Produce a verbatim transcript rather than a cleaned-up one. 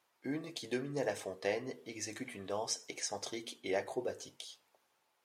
Une qui domina la fontaine exécute une danse excentrique et acrobatique.